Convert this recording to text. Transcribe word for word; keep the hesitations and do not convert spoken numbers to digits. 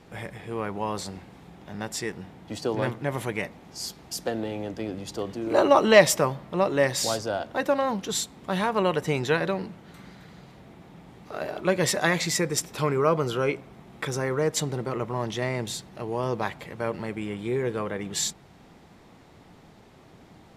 who I was, and, and that's it. And you still like never, never forget. S spending and things that you still do? A lot less, though. A lot less. Why is that? I don't know. Just, I have a lot of things, right? I don't... I, like I said, I actually said this to Tony Robbins, right? Because I read something about LeBron James a while back, about maybe a year ago, that he was